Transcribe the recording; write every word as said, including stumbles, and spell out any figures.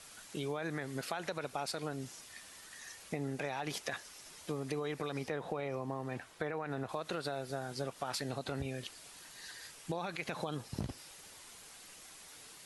Igual me, me falta para pasarlo en, en realista. Debo ir por la mitad del juego, más o menos. Pero bueno, nosotros ya, ya, ya los pasé en los otros niveles. ¿Vos a qué estás jugando?